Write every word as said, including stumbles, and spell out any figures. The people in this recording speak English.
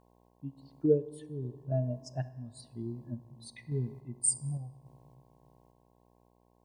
It spread through the planet's atmosphere and obscured its smoke.